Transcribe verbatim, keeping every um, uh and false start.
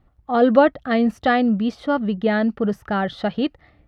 Albert Einstein विश्व विज्ञान पुरस्कारसहित